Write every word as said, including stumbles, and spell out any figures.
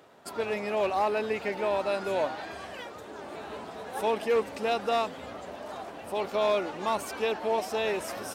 Det spelar ingen roll, alla är lika glada ändå. Folk är uppklädda, folk har masker på sig.